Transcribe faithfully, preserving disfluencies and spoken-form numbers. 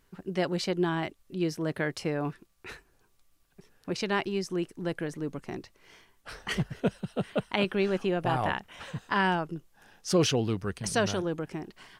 that we should not use liquor to, we should not use le- liquor as lubricant. I agree with you about wow. that. Um, social lubricant. Social lubricant.